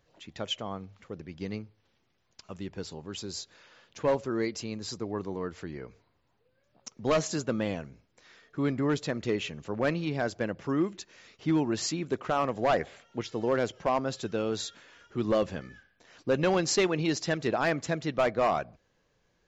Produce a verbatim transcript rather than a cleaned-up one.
which he touched on toward the beginning of the epistle. Verses twelve through eighteen, this is the word of the Lord for you. Blessed is the man who endures temptation, for when he has been approved, he will receive the crown of life, which the Lord has promised to those who love him. Let no one say when he is tempted, I am tempted by God.